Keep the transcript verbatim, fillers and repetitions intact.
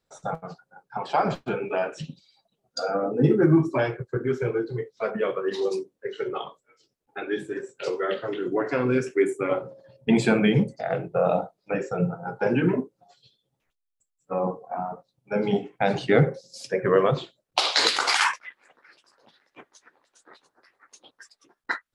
construction that uh, maybe looks like producing a legitimate idea, but even actually not. And this is uh, we are currently working on this with uh, Yingxuan Lin and uh, Nathan uh, Benjamin. So uh, let me end here. Thank you very much.